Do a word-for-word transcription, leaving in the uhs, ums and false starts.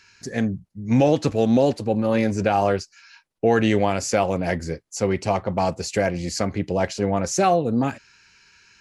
and multiple, multiple millions of dollars, or do you want to sell and exit? So we talk about the strategy. Some people actually want to sell, and my